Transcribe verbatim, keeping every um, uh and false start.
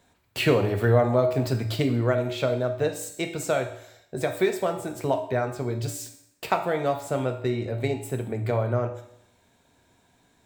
Kia ora everyone, welcome to the Kiwi Running Show. Now this episode is our first one since lockdown, so we're just covering off some of the events that have been going on.